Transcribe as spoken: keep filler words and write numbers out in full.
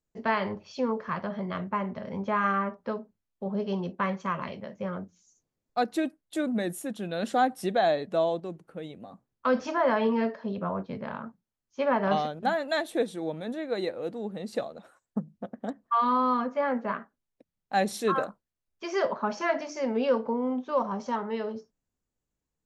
办信用卡都很难办的，人家都不会给你办下来的这样子。啊，就就每次只能刷几百刀都不可以吗？哦，几百刀应该可以吧？我觉得几百刀是啊，那那确实，我们这个也额度很小的。哦，这样子啊。哎，是的。就是好像就是没有工作，好像没有